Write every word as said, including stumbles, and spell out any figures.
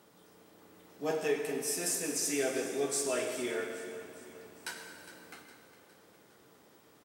what the consistency of it looks like here.